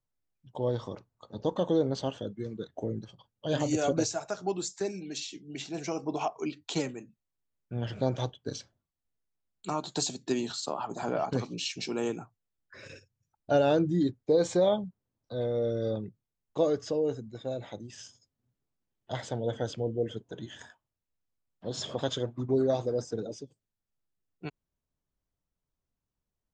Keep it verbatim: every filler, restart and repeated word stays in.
كواي خارق. اتوقع كل الناس عارفه قد ايه ده كواي ده فخم. اي حد هي اتفرج. بس اعتقد برضه ستيل مش مش الناس مش واخد برضه حقه الكامل. عشان كده انت حاطه التاسع. نقطة تسعة في التاريخ الصراحة، دي حاجة أعتقد مش مش قليلة. انا عندي التاسع. آه... قائد ثورة الدفاع الحديث، احسن مدافع سمول بول في التاريخ، بس ما خدش غير دي بوي واحده بس للاسف.